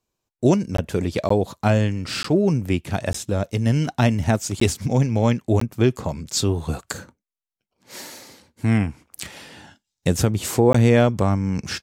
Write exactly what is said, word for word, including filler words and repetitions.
Und natürlich auch allen Schon-WKSlerInnen ein herzliches Moin Moin und willkommen zurück. Hm. Jetzt habe ich vorher beim